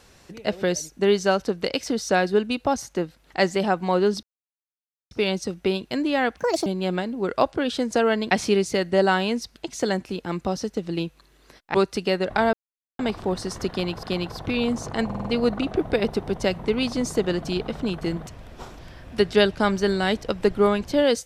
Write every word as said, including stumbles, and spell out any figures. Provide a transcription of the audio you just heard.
efforts, the result of the exercise will be positive, as they have models experience of being in the Arab coalition in Yemen, where operations are running, as he said, the alliance excellently and positively. Brought together Arab Islamic forces to gain, gain experience, and they would be prepared to protect the region's stability if needed. The drill comes in light of the growing terrorist